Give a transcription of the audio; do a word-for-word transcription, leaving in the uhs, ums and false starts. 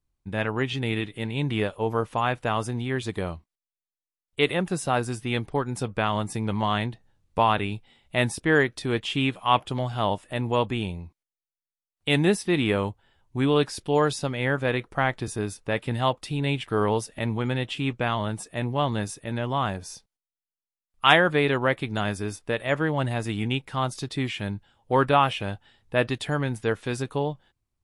that originated in India over five thousand years ago. It emphasizes the importance of balancing the mind, body, and spirit to achieve optimal health and well-being. In this video, we will explore some Ayurvedic practices that can help teenage girls and women achieve balance and wellness in their lives. Ayurveda recognizes that everyone has a unique constitution, or dasha, that determines their physical,